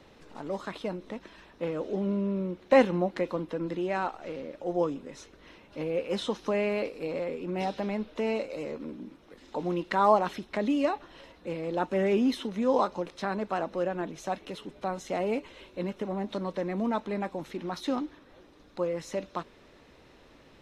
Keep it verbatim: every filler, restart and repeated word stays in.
a los agentes eh, un termo que contendría eh, ovoides. Eh, eso fue eh, inmediatamente eh, comunicado a la Fiscalía. Eh, la P D I subió a Colchane para poder analizar qué sustancia es. En este momento no tenemos una plena confirmación. Puede ser